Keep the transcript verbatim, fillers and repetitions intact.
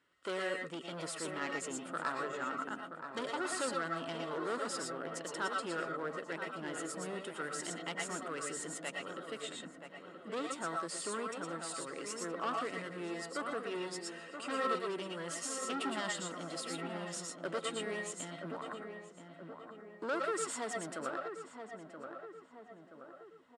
They're the industry magazine for our genre. They also run the annual Locus Awards, a top-tier award that recognizes new, diverse, and excellent voices in speculative fiction. They tell the storyteller's stories through author interviews, book reviews, curated reading lists, international industry news, obituaries, and more. Locus has meant a lot.